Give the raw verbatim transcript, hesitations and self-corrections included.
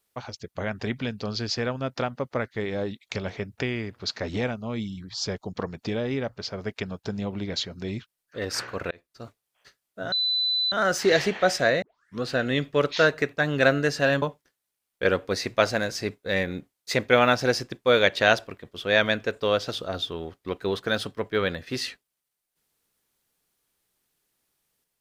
bajas, te pagan triple, entonces era una trampa para que, hay- que la gente pues cayera, ¿no? Y se comprometiera a ir a pesar de que no tenía obligación de ir. Es correcto. Ah, ah, sí, así pasa, ¿eh? O sea, no importa qué tan grande sea el embo, pero pues sí pasan, así, en- siempre van a hacer ese tipo de gachadas porque pues obviamente todo es a su, a su- lo que buscan es su propio beneficio.